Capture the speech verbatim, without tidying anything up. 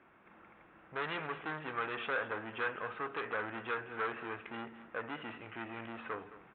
Many Muslims in Malaysia and the region also take their religion very seriously, and this is increasingly so.